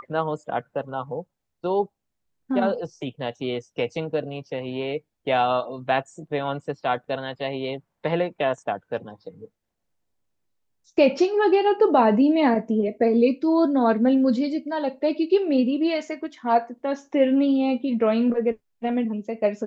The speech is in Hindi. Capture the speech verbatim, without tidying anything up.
सीखना हो, स्टार्ट करना हो, तो क्या हाँ। सीखना चाहिए? स्केचिंग करनी चाहिए? क्या वैक्स क्रेयॉन से स्टार्ट करना चाहिए? पहले क्या स्टार्ट करना चाहिए? स्केचिंग वगैरह तो बाद ही में आती है, पहले तो नॉर्मल मुझे जितना लगता है, क्योंकि मेरी भी ऐसे कुछ हाथ इतना स्थिर नहीं है कि ड्राइंग वगैरह मैं ढंग से कर